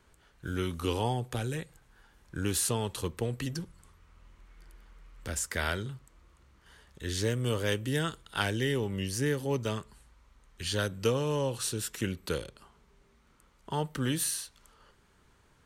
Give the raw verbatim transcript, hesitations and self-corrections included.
Le Grand Palais, le Centre Pompidou. Pascal: j'aimerais bien aller au musée Rodin. J'adore ce sculpteur. En plus,